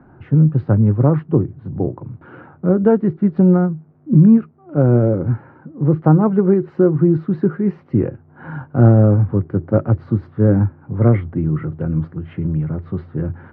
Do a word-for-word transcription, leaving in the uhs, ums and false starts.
Священное Писание враждой с Богом. Да, действительно, мир э, восстанавливается в Иисусе Христе. Э, вот это отсутствие вражды уже в данном случае мира, отсутствие